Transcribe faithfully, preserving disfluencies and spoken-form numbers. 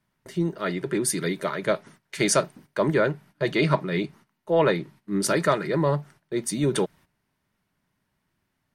天涯亦都表示理解㗎。其實咁樣係幾合理，過嚟唔使隔離啊嘛，你只要做